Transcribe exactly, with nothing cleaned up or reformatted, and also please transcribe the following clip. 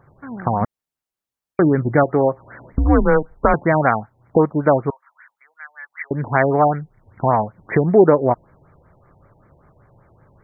好，会员比较多，因为呢大家啦都知道说，全台湾哦全部的网